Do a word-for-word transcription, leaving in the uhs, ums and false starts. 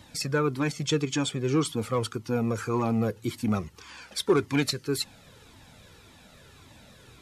се дават двайсет и четири часови дежурства в ромската махала на Ихтимам. Според полицията си